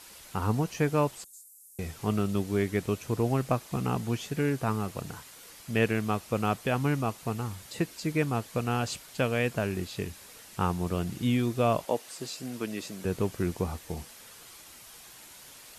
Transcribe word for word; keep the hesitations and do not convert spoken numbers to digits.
아무 죄가 없으시기에 어느 누구에게도 조롱을 받거나 무시를 당하거나 매를 맞거나 뺨을 맞거나 채찍에 맞거나 십자가에 달리실 아무런 이유가 없으신 분이신데도 불구하고